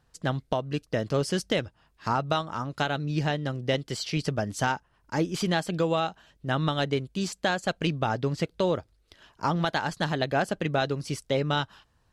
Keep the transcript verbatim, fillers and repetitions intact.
ng public dental system, habang ang karamihan ng dentistry sa bansa ay isinasagawa ng mga dentista sa pribadong sektor. Ang mataas na halaga sa pribadong sistema